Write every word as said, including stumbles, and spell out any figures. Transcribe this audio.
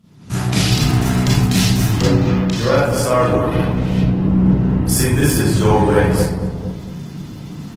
You're at the start line. See, this is your race.